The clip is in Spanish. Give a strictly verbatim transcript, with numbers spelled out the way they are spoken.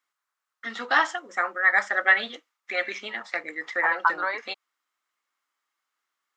en su casa, porque se ha comprado una casa en La Planilla, tiene piscina, o sea que yo estoy verano tengo piscina.